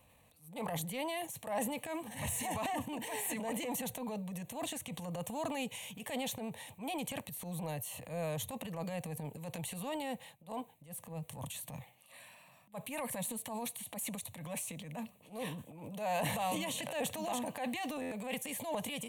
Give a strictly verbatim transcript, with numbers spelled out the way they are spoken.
С днем рождения, с праздником. Спасибо. Спасибо. Надеемся, что год будет творческий, плодотворный. И, конечно, мне не терпится узнать, что предлагает в этом, в этом сезоне Дом детского творчества. Во-первых, начну с того, что спасибо, что пригласили, да? Ну, да. да. Я считаю, что ложка да. к обеду, как говорится, и снова третий.